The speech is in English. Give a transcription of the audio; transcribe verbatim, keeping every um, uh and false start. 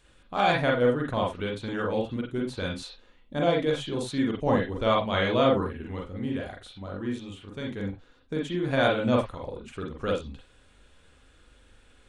I have every confidence in your ultimate good sense, and I guess you'll see the point without my elaborating with a meat axe my reasons for thinking that you've had enough college for the present.